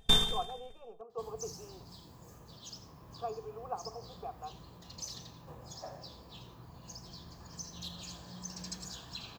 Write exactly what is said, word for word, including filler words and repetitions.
ก่อนหน้านี้ก็เห็นทำตัวปกติดีใครจะไปรู้หล่ะว่าเขาคิดแบบนั้น